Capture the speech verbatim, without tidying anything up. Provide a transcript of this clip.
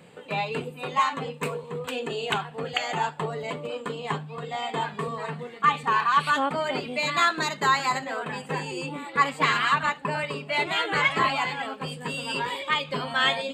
प्यायसीला मी full तिनी अपुलरा full तिनी अपुलरा full আর শাহাবাত করিবে না আমার দয়াল নবীজি আর শাহাবাত করিবে না আমার দয়াল নবীজি আই তোমার